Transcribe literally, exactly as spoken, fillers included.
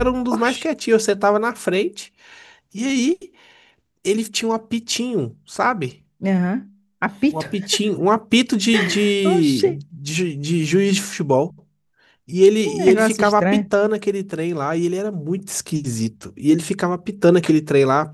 era um dos mais Oxi. quietinhos, eu sentava na frente. E aí, ele tinha um apitinho, sabe? Aham. Um Apito? apitinho, um apito de, de, Oxi. de, ju- de juiz de futebol. E ele, Que e ele negócio ficava estranho. apitando aquele trem lá, e ele era muito esquisito. E ele ficava apitando aquele trem lá